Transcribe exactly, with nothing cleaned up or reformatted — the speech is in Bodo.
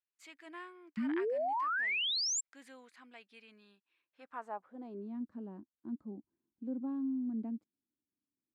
मोनसे गोनांथार आगाननि थाखाय गोजौ सामलायगिरिनि हेफाजाब होनायनि आंखाला आंखौ लोरबां मोनदांथि